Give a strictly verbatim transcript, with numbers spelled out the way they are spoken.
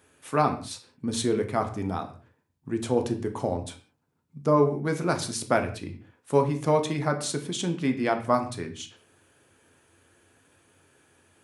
France, Monsieur le Cardinal, retorted the Comte, though with less asperity, for he thought he had sufficiently the advantage.